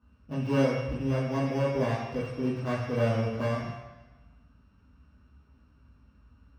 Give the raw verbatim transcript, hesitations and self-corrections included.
And Joe, if you have one more block, just please cross it out of the car.